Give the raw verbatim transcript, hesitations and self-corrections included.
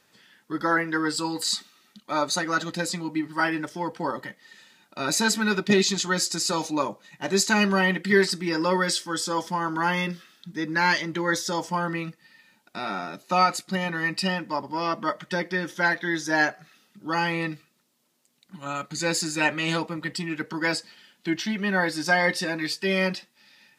regarding the results of psychological testing will be provided in a full report. Okay. Uh, assessment of the patient's risk to self-low. At this time, Ryan appears to be at low risk for self-harm. Ryan did not endorse self-harming uh, thoughts, plan, or intent, blah, blah, blah. Protective factors that Ryan uh, possesses that may help him continue to progress through treatment are his desire to understand